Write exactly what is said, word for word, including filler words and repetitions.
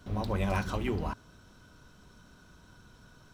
ผมว่าผมยังรักเขาอยู่อ่ะ